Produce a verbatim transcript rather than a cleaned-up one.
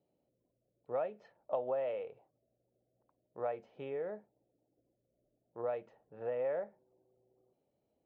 Right away. Right here. Right there.